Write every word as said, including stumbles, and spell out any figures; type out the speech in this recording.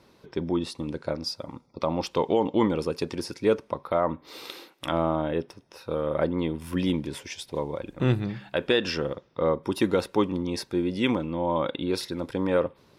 ты будешь с ним до конца. Потому что он умер за те тридцать лет, пока а, этот, а, они в лимбе существовали. Угу. Опять же, пути Господни неисповедимы, но если, например,